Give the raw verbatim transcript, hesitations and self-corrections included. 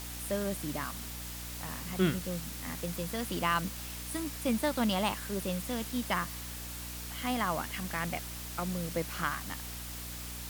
เซอร์สีดำอ่าถ้าที่ดูอ่าเป็นเซ็นเซอร์สีดำซึ่งเซ็นเซอร์ตัวนี้แหละคือเซ็นเซอร์ที่จะให้เราอะทำการแบบเอามือไปผ่านอะ